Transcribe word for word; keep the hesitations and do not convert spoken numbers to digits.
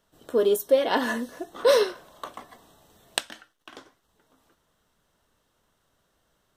por esperar.